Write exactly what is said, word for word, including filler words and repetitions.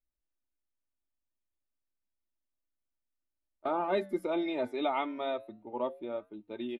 آه عايز تسألني أسئلة عامة في الجغرافيا، في التاريخ،